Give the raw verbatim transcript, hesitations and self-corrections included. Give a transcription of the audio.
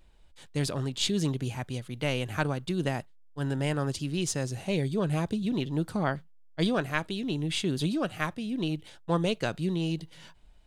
There's only choosing to be happy every day. And how do I do that when the man on the T V says, hey, are you unhappy? You need a new car. Are you unhappy? You need new shoes. Are you unhappy? You need more makeup. You need